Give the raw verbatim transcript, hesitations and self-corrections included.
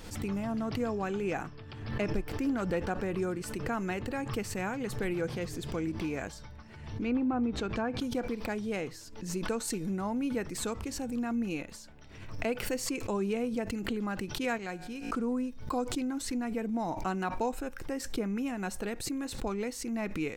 Στη Νέα Νότια Ουαλία επεκτείνονται τα περιοριστικά μέτρα και σε άλλες περιοχές της πολιτείας. Μήνυμα Μητσοτάκη για πυρκαγιές. Ζητώ συγγνώμη για τις όποιες αδυναμίες. Έκθεση ΟΗΕ για την κλιματική αλλαγή κρούει κόκκινο συναγερμό. Αναπόφευκτες και μη αναστρέψιμες πολλές συνέπειες.